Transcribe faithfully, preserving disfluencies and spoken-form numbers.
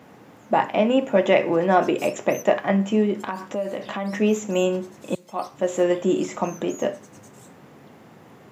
but any project will not be expected until after the country's main import facility is completed.